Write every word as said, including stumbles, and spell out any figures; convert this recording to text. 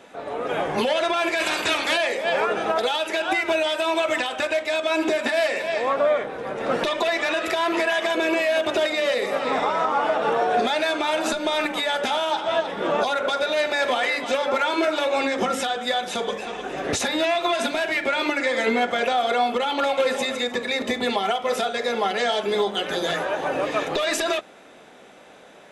मोड़ बांध के जाते होंगे, राजगद्दी पर राजाओं को बिठाते थे, क्या बांधते थे? तो कोई गलत काम करेगा? मैंने ये बताइए। मैंने मान सम्मान किया था और बदले में भाई जो ब्राह्मण लोगों ने फरसा दिया, संयोगवश मैं भी ब्राह्मण के घर में पैदा हो रहा हूँ। ब्राह्मणों को इस चीज की तकलीफ थी भी हमारा प्रसाद लेकर हमारे आदमी को करते जाए, तो इसे तो